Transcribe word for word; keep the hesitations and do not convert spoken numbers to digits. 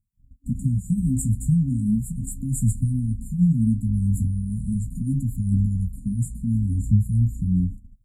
The coherence of two waves expresses how accumulated the waves are as identified by the cross-correlation function.